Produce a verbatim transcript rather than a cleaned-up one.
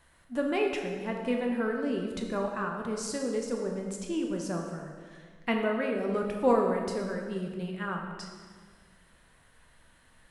The matron had given her leave to go out as soon as the women's tea was over, and Maria looked forward to her evening out.